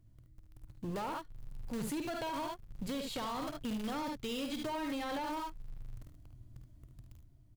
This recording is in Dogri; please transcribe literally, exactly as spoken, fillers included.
वाह, कुसी पता हा जे श्याम इन्ना तेज दौड़ने आह्ला हा?